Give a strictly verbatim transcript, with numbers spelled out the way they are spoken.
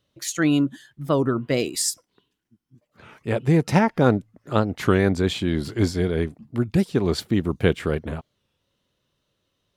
extreme voter base. Yeah, the attack on, on trans issues is at a ridiculous fever pitch right now.